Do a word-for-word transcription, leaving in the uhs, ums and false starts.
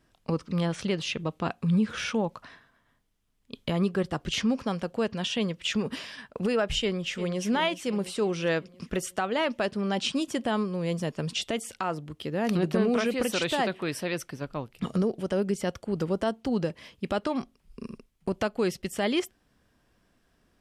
Вот у меня следующая баба, у них шок. И они говорят, а почему к нам такое отношение? Почему? Вы вообще ничего я не ничего, знаете, ничего, мы все уже представляем, поэтому начните там, ну, я не знаю, там, читать с азбуки, да? Они говорят, это мы уже прочитали. Еще такой советской закалки. Ну, вот а вы говорите, откуда? Вот оттуда. И потом вот такой специалист